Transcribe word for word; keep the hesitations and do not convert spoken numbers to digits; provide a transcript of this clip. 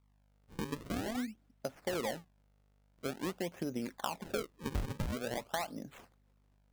the sine of theta is equal to the opposite of the hypotenuse.